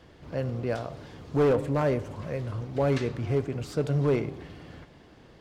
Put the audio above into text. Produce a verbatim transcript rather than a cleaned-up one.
and their way of life and why they behave in a certain way.